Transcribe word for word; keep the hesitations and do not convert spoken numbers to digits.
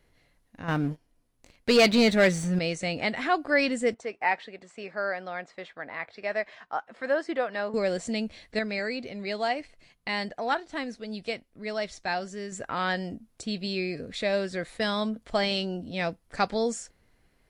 Um, but yeah, Gina Torres is amazing. And how great is it to actually get to see her and Lawrence Fishburne act together? Uh, for those who don't know, who are listening, they're married in real life. And a lot of times when you get real life spouses on T V shows or film playing, you know, couples,